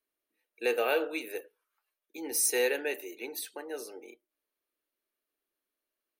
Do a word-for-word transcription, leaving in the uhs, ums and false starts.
Ladɣa wid i nessaram ad ilin s waniẓemi.